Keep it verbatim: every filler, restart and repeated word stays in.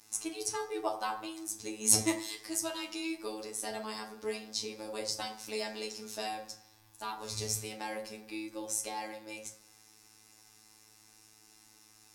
Can you tell me what that means, please? Because when I googled, it said I might have a brain tumour, which thankfully Emily confirmed that was just the American Google scaring me.